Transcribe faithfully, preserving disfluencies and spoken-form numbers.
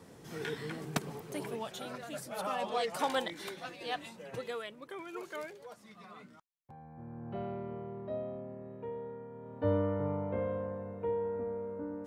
Thank you for watching. Please subscribe, like, comment. Yep, we're going, we're going, we're going.